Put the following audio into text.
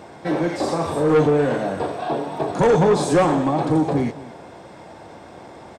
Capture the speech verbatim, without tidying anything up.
Good stuff all over there. Co-host John, Marco P.